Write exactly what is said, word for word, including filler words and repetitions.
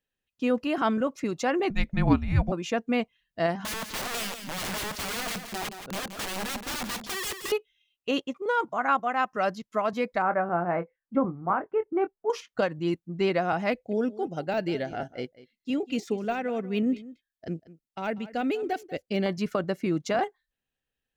क्योंकि हम लोग फ्यूचर में देखने वाली है भविष्य में अ, ये इतना बड़ा-बड़ा प्रोजे प्रोजेक्ट आ रहा है, जो मार्केट ने पुश कर दे दे रहा है, कोल को भगा दे रहा है। क्योंकि सोलर और wind a, are becoming the फ एनर्जी फॉर द फ्यूचर